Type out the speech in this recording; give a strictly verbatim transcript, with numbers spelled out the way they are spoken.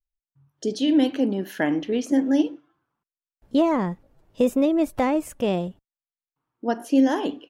Did you make a new friend recently? Yeah, his name is Daisuke. What's he like?